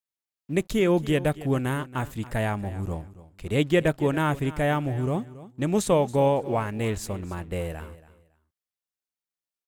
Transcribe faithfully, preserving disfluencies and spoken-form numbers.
Niki ungienda kuona Afrika ya Muhuro? Kiria ingienda kuona Afrika ya Muhuro ni mucongo wa Nelson Mandela.